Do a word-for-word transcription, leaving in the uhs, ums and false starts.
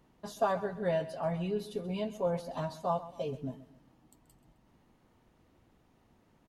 Glass fiber grids are used to reinforce asphalt pavement.